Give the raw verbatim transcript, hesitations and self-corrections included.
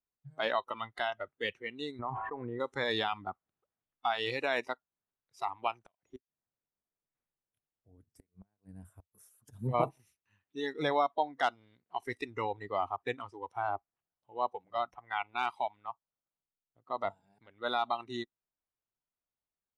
ไปออกกำลังกายแบบเวทเทรนนิ่งเนาะช่วงนี้ก็พยายามแบบไปให้ได้สักสามวันต่ออาทิตย์โอ้เจ๋งมากเลยนะครับสามก็วันเรียกเรียกว่าป้องกันออฟฟิศซินโดรมดีกว่าครับเล่นเอาสุขภาพเพราะว่าผมก็ทำงานหน้าคอมเนาะแล้วก็แบบเหมือนเวลาบางที